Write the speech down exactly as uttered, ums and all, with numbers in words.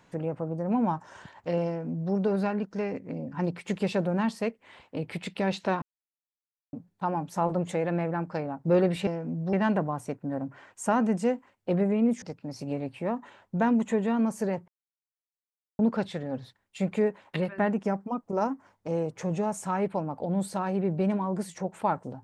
türlü yapabilirim ama e, burada özellikle e, hani küçük yaşa dönersek e, küçük yaşta tamam saldım çayıra Mevlam kayıra. Böyle bir şey buradan da bahsetmiyorum. Sadece ebeveynin etmesi gerekiyor. Ben bu çocuğa nasıl rehber bunu kaçırıyoruz. Çünkü Evet. rehberlik yapmakla e, çocuğa sahip olmak, onun sahibi benim algısı çok farklı.